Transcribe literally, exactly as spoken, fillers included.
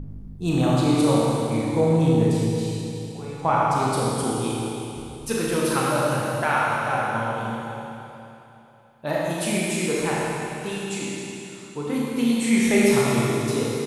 疫苗接种与供应的情形，规划接种作业，这个就藏了很大很大的猫腻。来一句一句的看，第一句，我对第一句非常有意见。